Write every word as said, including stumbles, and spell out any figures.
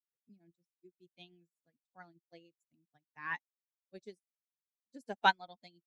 you know, just goofy things like twirling plates, things like that, which is just a fun little thing you